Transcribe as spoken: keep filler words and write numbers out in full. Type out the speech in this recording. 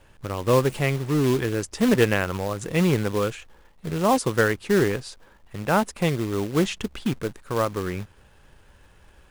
But although the kangaroo is as timid an animal as any in the bush, it is also very curious, and Dot's kangaroo wished to peep at the corroboree.